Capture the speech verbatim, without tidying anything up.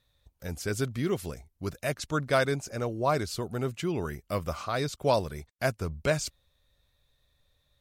and says it beautifully with expert guidance and a wide assortment of jewelry of the highest quality at the best